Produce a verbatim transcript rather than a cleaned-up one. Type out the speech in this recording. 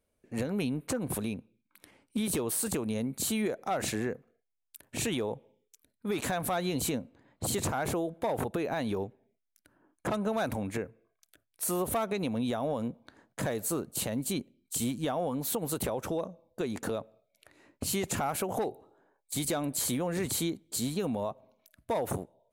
人民政府令一九四九年七月二十日，事由未刊发应信，系查收报复备案由康根万同志，兹发给你们洋文、楷字、前记及洋文宋字条戳各一颗，系查收后即将启用日期及印模报复